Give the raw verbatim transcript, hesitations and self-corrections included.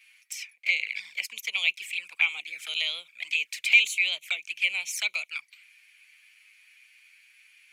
Øh, jeg synes, det er nogle rigtig fine programmer, de har fået lavet, men det er totalt syret, at folk de kender så godt nu.